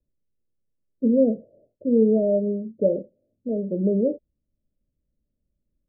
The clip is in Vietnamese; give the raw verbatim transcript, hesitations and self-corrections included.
Đúng rồi. Thì, ờ, kiểu, ngành của mình ấy